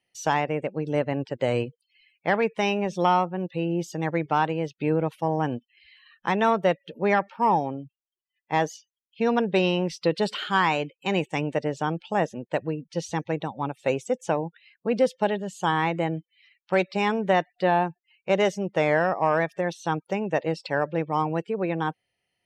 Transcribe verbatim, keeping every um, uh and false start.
society that we live in today. Everything is love and peace, and everybody is beautiful. And I know that we are prone as human beings to just hide anything that is unpleasant, that we just simply don't want to face it. So we just put it aside and pretend that uh, it isn't there, or if there's something that is terribly wrong with you, well, you're not